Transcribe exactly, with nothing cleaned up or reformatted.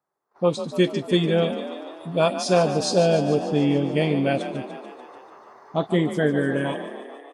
close to fifty feet up, about side by side with the uh, Game Master. I can't figure it out.